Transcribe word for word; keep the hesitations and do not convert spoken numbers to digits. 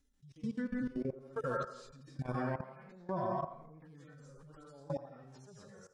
First,